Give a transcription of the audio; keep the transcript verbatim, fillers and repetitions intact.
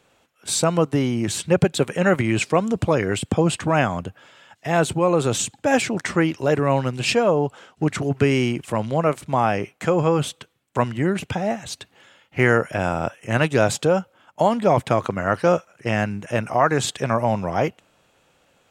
some of the snippets of interviews from the players post-round, as well as a special treat later on in the show, which will be from one of my co-hosts from years past here uh, in Augusta on Golf Talk America, and an artist in her own right.